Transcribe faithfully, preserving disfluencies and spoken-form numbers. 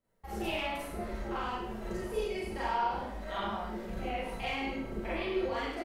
Yes, um, to see this doll. Um, yes, and I really wanted